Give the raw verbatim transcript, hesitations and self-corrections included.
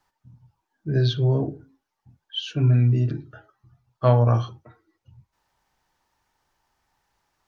D azwaw s umendil awṛaɣ.